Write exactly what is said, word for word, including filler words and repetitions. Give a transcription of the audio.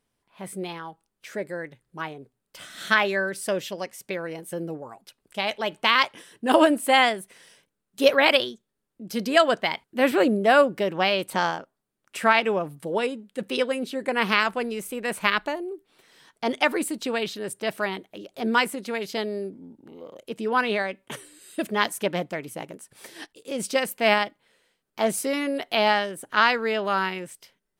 has now triggered my entire social experience in the world. Okay? Like that, no one says, get ready to deal with it. There's really no good way to try to avoid the feelings you're going to have when you see this happen. And every situation is different. In my situation, if you want to hear it, if not, skip ahead thirty seconds. It's just that as soon as I realized